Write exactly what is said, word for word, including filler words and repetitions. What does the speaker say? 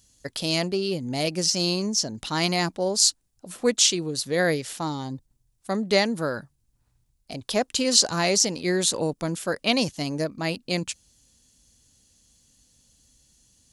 candy and magazines and pineapples, of which she was very fond, from Denver, and kept his eyes and ears open for anything that might interest